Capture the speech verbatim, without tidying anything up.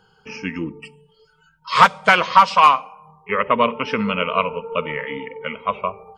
السجود. حتى الحصى يعتبر قسم من الأرض الطبيعية، الحصى